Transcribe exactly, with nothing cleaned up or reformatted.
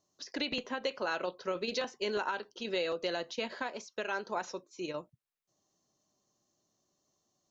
Skribita deklaro troviĝas en la arkivejo de la Ĉeĥa Esperanto-Asocio.